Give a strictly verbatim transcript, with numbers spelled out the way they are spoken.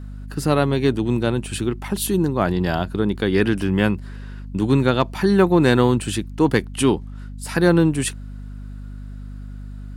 그 사람에게 누군가는 주식을 팔 수 있는 거 아니냐. 그러니까 예를 들면 누군가가 팔려고 내놓은 주식도 백 주, 사려는 주식